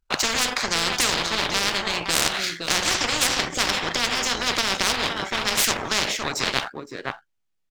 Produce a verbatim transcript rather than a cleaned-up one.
就是说可能对我们和我们家的那个那个，呃，他肯定也很在乎，但是他就没有办法把我们放在首位，是我觉得，我觉得。